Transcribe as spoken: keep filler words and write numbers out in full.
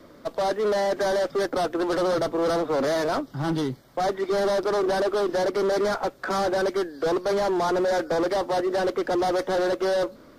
ਭਾਜੀ ਮੈਂ ਟਾਲਿਆ ਸਵੇ ਟਰੱਕ ਤੇ ਬੈਠਾ ਤੁਹਾਡਾ ਪ੍ਰੋਗਰਾਮ ਸੁਣ ਰਿਹਾ ਹੈਗਾ। ਹਾਂਜੀ ਭਾਜੀ ਕਹਿੰਦਾ ਕਰੋ ਜਾਣ ਕੇ ਜਾਣ ਕੇ ਮੇਰੀਆਂ ਅੱਖਾਂ ਜਾਣ ਕੇ ਡੁੱਲ ਪਈਆਂ, ਮਨ ਮੇਰਾ ਡੁੱਲ ਗਿਆ ਭਾਜੀ, ਜਾਣ ਕੇ ਕੱਲਾ ਬੈਠਾ ਜਾਣ ਕੇ